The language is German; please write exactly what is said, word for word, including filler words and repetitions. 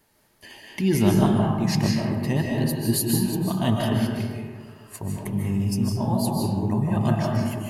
Dieser hat die Stabilität des Bistums beeinträchtigt, von Gnesen aus wurden neue Ansprüche